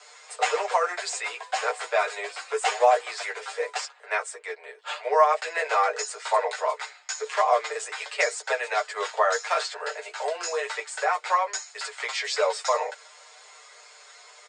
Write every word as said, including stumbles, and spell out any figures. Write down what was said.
It's a little harder to see, that's the bad news, but it's a lot easier to fix, and that's the good news. More often than not, it's a funnel problem. The problem is that you can't spend enough to acquire a customer, and the only way to fix that problem is to fix your sales funnel.